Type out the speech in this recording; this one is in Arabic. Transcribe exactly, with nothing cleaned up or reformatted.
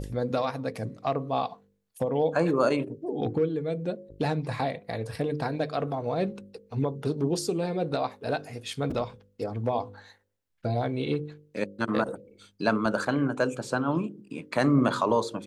في ماده واحده كان اربع فروع، ايوه ايوه وكل ماده لها امتحان. يعني تخيل انت عندك اربع مواد، هم بيبصوا اللي هي ماده واحده، لا هي مش ماده واحده، هي اربعه. فيعني ايه، لما لما دخلنا ثالثه ثانوي كان خلاص ما